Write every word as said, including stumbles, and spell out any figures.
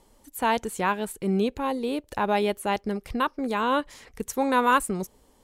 Zeit des Jahres in Nepal lebt, aber jetzt seit einem knappen Jahr gezwungenermaßen muss